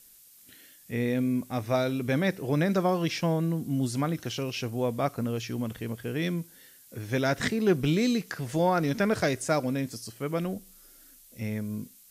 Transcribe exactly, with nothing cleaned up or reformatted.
אבל באמת, רונן דבר ראשון מוזמן להתקשר שבוע הבא, כנראה שיהיו מנחים אחרים, ולהתחיל בלי לקבוע, אני נותן לך עצה, רונן, אם אתה צופה בנו,